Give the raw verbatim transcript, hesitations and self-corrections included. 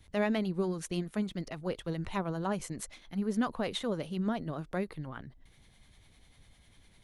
There are many rules, the infringement of which will imperil a license, and he was not quite sure that he might not have broken one.